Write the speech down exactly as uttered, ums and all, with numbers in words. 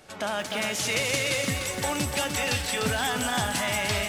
कैसे उनका दिल चुराना है।